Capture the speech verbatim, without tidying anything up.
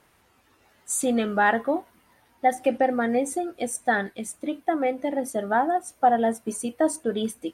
Sin embargo, las que permanecen están estrictamente reservadas para las visitas turísticas.